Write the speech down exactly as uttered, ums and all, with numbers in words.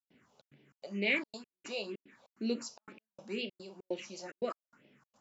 Nanny, Jane, looks after the baby while she's at work.